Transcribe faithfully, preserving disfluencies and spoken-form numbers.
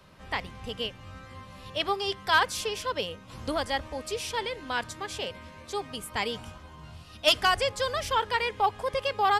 তারিখ থেকে এবং এই কাজ শেষ হবে দু হাজার পঁচিশ সালের মার্চ মাসের চব্বিশ তারিখ। এই কাজের জন্য সরকারের পক্ষ থেকে বরাদ্দ